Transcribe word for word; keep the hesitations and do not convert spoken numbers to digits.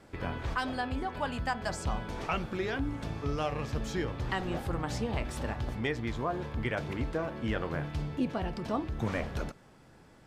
Amb la millor qualitat de so. Ampliant la recepció. Amb informació extra. Més visual, gratuïta i en obert. I per a tothom. Connecta't.